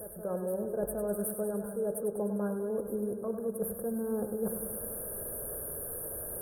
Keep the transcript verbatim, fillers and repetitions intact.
W domu wracała ze swoją przyjaciółką Maju i obie dziewczyny